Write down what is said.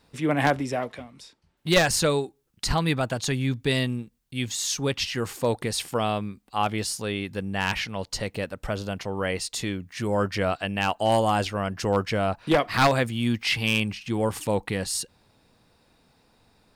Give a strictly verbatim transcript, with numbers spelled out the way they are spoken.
if you want to have these outcomes. Yeah. So tell me about that. So you've been, you've switched your focus from obviously the national ticket, the presidential race, to Georgia, and now all eyes are on Georgia. Yep. How have you changed your focus?